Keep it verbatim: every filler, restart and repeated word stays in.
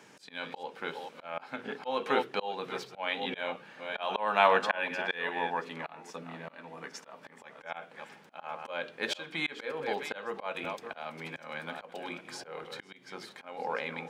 you know, bulletproof, uh, bulletproof build at this point. You know, uh, Laura and I were chatting today. We're working on some, you know, analytics stuff, things like that. Uh, but it should be available to everybody, um, you know, in a couple weeks. So two weeks is kind of what we're aiming